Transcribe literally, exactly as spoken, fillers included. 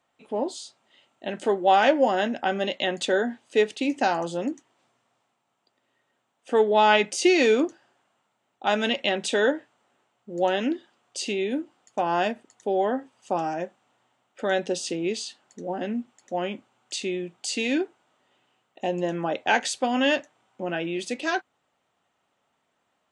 equals, and for Y one I'm going to enter fifty thousand. For Y two I'm going to enter one, two, five, four, five, parentheses, one point two two, and then my exponent when I used a calculator.